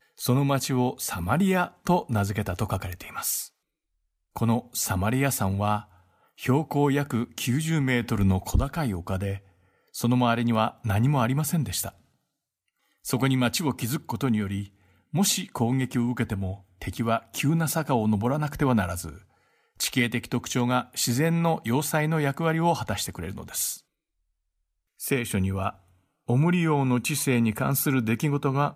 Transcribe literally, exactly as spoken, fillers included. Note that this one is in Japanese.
その町をサマリアと名付けたと書かれています。このサマリア山は標高約きゅうじゅうメートルの小高い丘で、その周りには何もありませんでした。そこに町を築くことにより、もし攻撃を受けても敵は急な坂を登らなくてはならず、地形的特徴が自然の要塞の役割を果たしてくれるのです。聖書には、オムリ王の治世に関する出来事が